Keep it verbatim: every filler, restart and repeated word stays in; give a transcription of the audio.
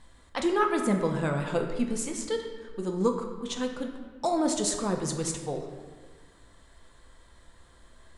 I do not resemble her, I hope, he persisted, with a look which I could almost describe as wistful.